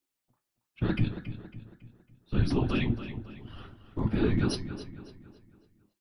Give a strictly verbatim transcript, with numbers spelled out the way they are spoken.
Check it. Same sort of thing. Okay, guessing, guessing, guessing.